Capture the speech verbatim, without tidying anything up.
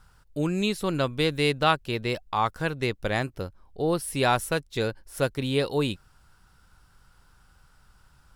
उन्नी सौ नब्बै दे द्हाके दे आखर दे परैंत्त ओह् सियासत च सक्रिय होई।